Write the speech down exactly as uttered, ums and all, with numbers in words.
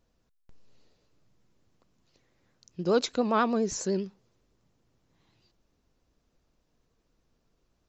дочка мама и сын